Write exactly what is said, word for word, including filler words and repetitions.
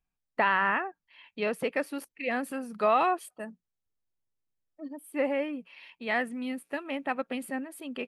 Tá. E eu sei que as suas crianças gostam. Sei. E as minhas também. Tava pensando assim, o que